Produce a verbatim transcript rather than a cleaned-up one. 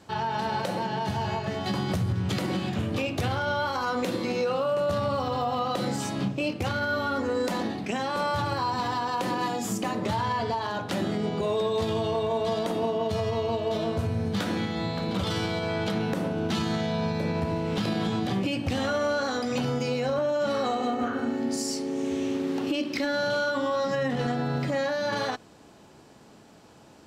Ikaw ang Diyos, ikaw ang lakas, kagalakan ko. Ikaw ang Diyos, ikaw ang lakas.